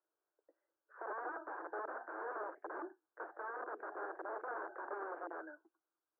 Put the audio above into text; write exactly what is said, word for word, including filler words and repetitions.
Forma part del barri de l'Estran, que es troba ubicat a l'església del carrer de Girona.